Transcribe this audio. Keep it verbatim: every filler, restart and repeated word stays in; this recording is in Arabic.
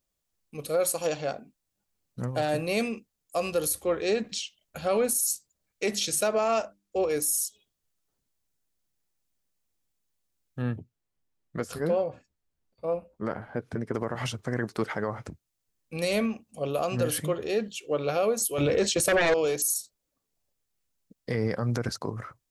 متغير صحيح يعني. اه آه كده. نيم اندرسكور ايدج هاوس اتش سبعة او اس. مم. بس كده. اختار. اه. لا هات تاني كده بروح عشان فاكرك بتقول حاجة واحدة. نيم ولا ماشي. اندرسكور ايدج ولا هاوس ولا اتش سبعة او اس؟ ايه اندرسكور.